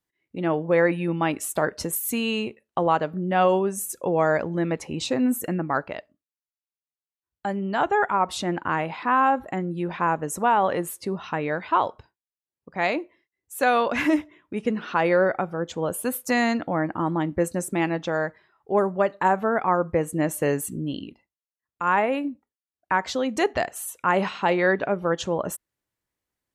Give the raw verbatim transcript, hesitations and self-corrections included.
you know, where you might start to see a lot of no's or limitations in the market. Another option I have, and you have as well, is to hire help. Okay, so we can hire a virtual assistant or an online business manager or whatever our businesses need. I actually did this. I hired a virtual assistant.